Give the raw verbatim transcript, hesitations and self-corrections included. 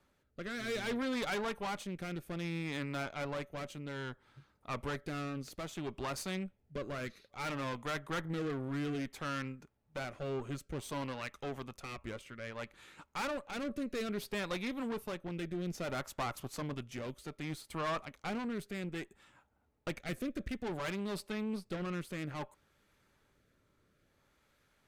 Like I, I, I really I like watching Kind of Funny, and I, I like watching their uh, breakdowns, especially with Blessing. But like I don't know, Greg Greg Miller really turned that whole his persona like over the top yesterday. Like I don't I don't think they understand. Like even with like when they do Inside Xbox with some of the jokes that they used to throw out, like I don't understand they. Like I think the people writing those things don't understand how.